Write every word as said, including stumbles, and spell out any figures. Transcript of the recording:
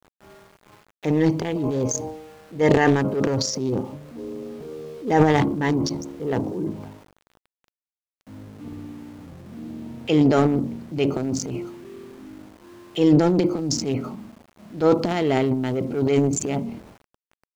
En nuestra aridez derrama tu rocío, lava las manchas de la culpa. El don de consejo. El don de consejo dota al alma de prudencia